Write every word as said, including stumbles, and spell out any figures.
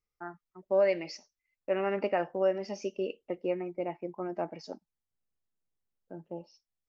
a un juego de mesa. Pero normalmente cada juego de mesa sí que requiere una interacción con otra persona. Entonces,